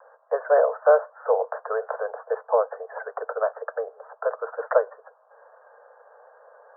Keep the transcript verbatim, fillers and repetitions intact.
Israel first sought to influence this policy through diplomatic means, but was frustrated.